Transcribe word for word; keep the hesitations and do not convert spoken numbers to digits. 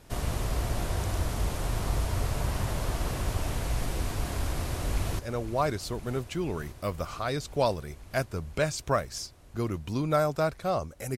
And a wide assortment of jewelry of the highest quality at the best price. Go to Blue Nile dot com and